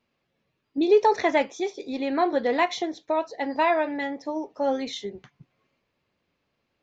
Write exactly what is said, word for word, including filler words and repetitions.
Militant très actif, il est membre de l'Action Sports Environmental Coalition.